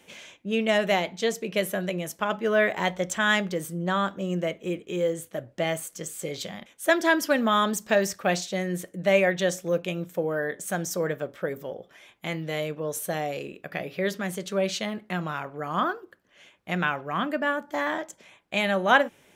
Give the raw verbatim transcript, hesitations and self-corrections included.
you know that just because something is popular at the time does not mean that it is the best decision. Sometimes when moms post questions, they are just looking for some sort of approval. And they will say, okay, here's my situation. Am I wrong? Am I wrong about that? And a lot of